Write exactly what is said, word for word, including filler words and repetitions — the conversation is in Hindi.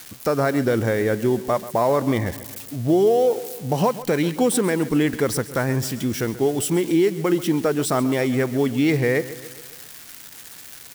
सत्ताधारी दल है या जो पा, पावर में है वो बहुत तरीकों से मैनिपुलेट कर सकता है इंस्टीट्यूशन को। उसमें एक बड़ी चिंता जो सामने आई है वो ये है